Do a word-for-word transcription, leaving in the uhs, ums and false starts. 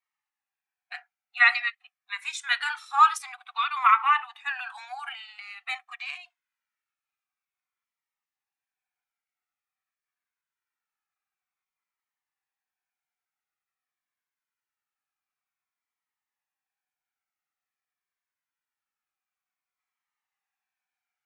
يعني ما في ما فيش مجال خالص إنكم تقعدوا مع بعض وتحلّوا الأمور اللي بينكم دي؟